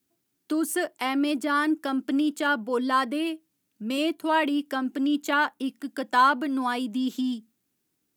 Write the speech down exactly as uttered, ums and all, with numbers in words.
तुस Amazon company चा बोल्ला दे में थुआढ़ी कंपनी चा इक कताब नुआई दी ही